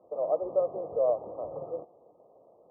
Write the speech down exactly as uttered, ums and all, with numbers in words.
そのアメリカの選手は、はい